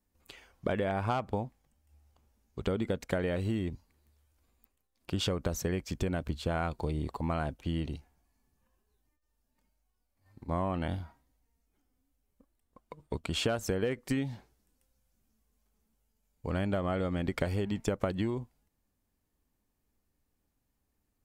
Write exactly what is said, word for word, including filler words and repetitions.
Baada ya hapo utarudi katika layer hii, kisha utaselect tena picha yako hii kwa mara ya pili. Maona ukisha select unaenda mahali wameandika edit hapa juu,